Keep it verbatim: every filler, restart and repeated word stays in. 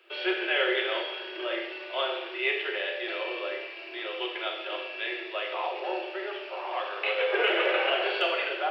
sitting there, you know, like on the internet, you know, like, you know, looking up dumb things like, oh, world's biggest frog or whatever. Like, there's somebody in the back.